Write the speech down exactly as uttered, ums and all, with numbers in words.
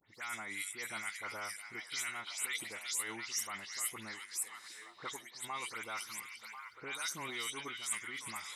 dana i tjedana kada većina nas prekida svoje užurbane svakodnevice, kako bismo malo predahnuli. Predahnuli od ubrzanog ritma